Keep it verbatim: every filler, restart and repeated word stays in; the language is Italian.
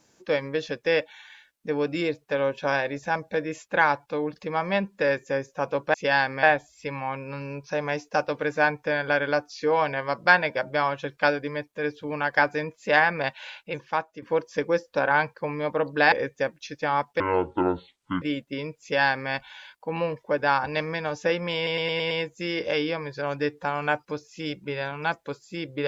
e invece te, devo dirtelo, cioè eri sempre distratto, ultimamente sei stato pe- insieme, pessimo, non sei mai stato presente nella relazione, va bene che abbiamo cercato di mettere su una casa insieme e infatti forse questo era anche un mio problema, e si- ci siamo appena trasferiti insieme comunque da nemmeno sei mesi e io mi sono detta non è possibile, non è possibile.